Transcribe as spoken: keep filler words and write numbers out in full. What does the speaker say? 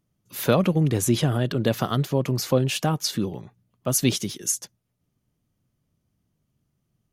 Förderung der Sicherheit und der verantwortungsvollen Staatsführung, was wichtig ist.